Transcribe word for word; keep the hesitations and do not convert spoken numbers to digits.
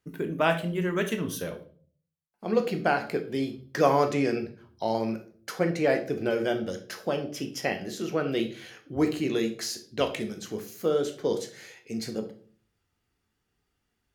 and putting back in your original cell. I'm looking back at The Guardian on twenty-eighth of November twenty ten. This was when the WikiLeaks documents were first put into the